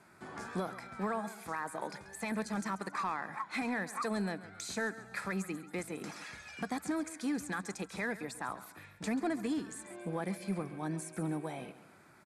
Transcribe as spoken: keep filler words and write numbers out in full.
Look, we're all frazzled. Sandwich on top of the car. Hanger still in the shirt, crazy busy. But that's no excuse not to take care of yourself. Drink one of these. What if you were one spoon away?